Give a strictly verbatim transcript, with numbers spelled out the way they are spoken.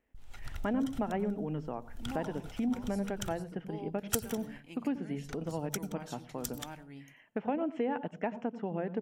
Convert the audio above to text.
Mein Name ist Marion Ohnesorg. Ich leite das Team des Managerkreises der Friedrich-Ebert-Stiftung. Ich begrüße Sie zu unserer heutigen Podcast-Folge. Wir freuen uns sehr, als Gast dazu heute